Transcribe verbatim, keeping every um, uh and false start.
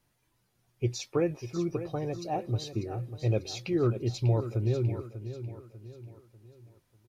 It spread through the planet's atmosphere and obscured its more familiar